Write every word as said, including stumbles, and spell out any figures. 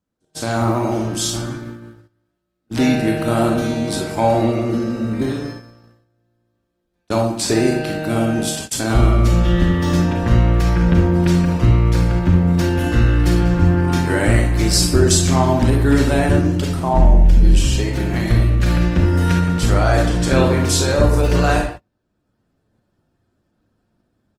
Town, son, leave your guns at home, Bill. Don't take your guns to town. He drank his first strong liquor then to calm his shaking hand. He tried to tell himself at last